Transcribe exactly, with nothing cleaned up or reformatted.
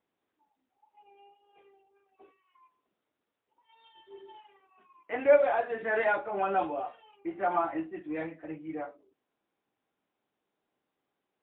in dai bai ajiye shari'a kan wannan ba ita ma in ce to ya yi ƙarfi da